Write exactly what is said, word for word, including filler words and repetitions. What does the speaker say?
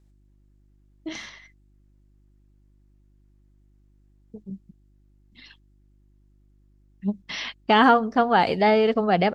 Không, không phải, đây không phải đáp